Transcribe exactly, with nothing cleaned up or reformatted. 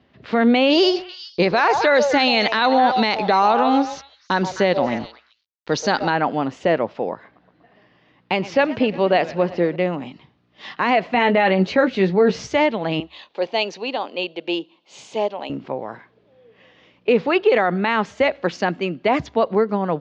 For me, if I start saying I want McDonald's, I'm settling for something I don't want to settle for. And some people, that's what they're doing. I have found out in churches, we're settling for things we don't need to be settling for. If we get our mouth set for something, that's what we're going to